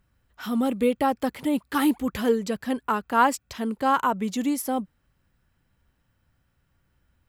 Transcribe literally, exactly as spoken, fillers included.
हमर बेटा तखनहि काँपि उठल जखन आकाश ठनका आ बिजुरी सँ